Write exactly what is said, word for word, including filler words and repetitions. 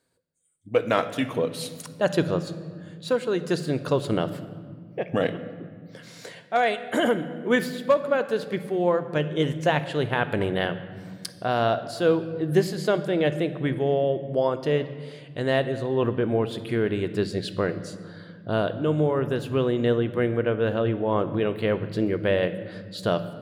But not too close. Not too close. Socially distant, close enough. Right. All right. We've spoke about this before, but it's actually happening now. Uh, so this is something I think we've all wanted, and that is a little bit more security at Disney Springs. Uh, no more of this willy-nilly, bring whatever the hell you want, we don't care what's in your bag stuff.